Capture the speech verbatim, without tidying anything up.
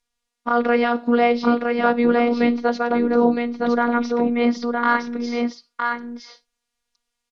El Reial Col·legi el Reial Col·legi documents d'escriure documents durant els primers durant els primers anys.